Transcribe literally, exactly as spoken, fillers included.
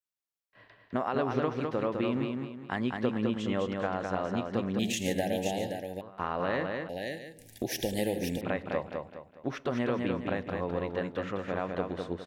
No ale no, už ale roky to robím a nikto a mi nič neodkázal, nikto mi nič nedaroval, ale už to nerobím preto. Už to nerobím preto, hovorí tento šofér autobusu.